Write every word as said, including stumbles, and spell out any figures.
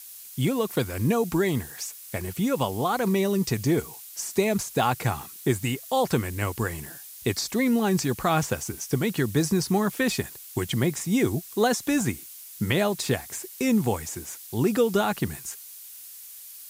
You look for the no-brainers. And if you have a lot of mailing to do, Stamps dot com is the ultimate no-brainer. It streamlines your processes to make your business more efficient, which makes you less busy. Mail checks, invoices, legal documents.